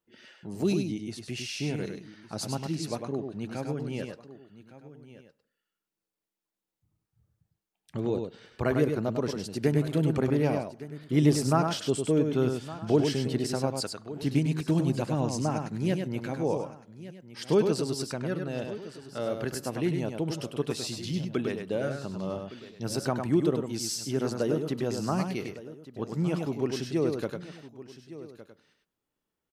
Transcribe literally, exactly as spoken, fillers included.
Выйди из пещеры, осмотрись вокруг, никого нет. Вот. Проверка на прочность. Тебя никто не проверял. Или знак, что стоит больше интересоваться. Тебе никто не давал знак. Нет никого. Что это за высокомерное представление о том, что кто-то сидит, блядь, да, там, за компьютером и, и раздает тебе знаки? Вот нехуй больше делать, как...